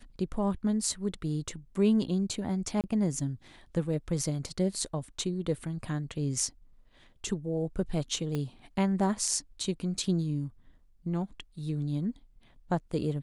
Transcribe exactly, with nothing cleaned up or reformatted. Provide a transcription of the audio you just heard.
departments would be to bring into antagonism the representatives of two different countries, to war perpetually, and thus to continue, not union, but the